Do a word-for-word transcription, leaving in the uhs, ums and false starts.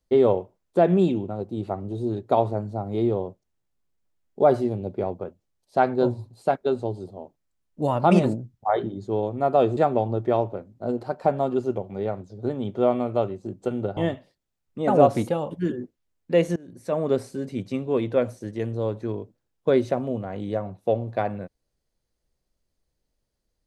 也有在秘鲁那个地方，就是高山上也有外星人的标本，三根哦，三根手指头。哇，他们也是秘鲁怀疑说，那到底是像龙的标本，但是他看到就是龙的样子，可是你不知道那到底是真的，因哦，为你也但知道，尸我比较就是类似生物的尸体，经过一段时间之后，就会像木乃伊一样风干了。